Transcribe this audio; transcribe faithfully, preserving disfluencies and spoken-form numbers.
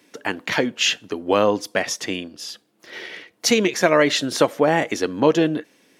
and coach the world's best teams. Team Acceleration Software is a modern,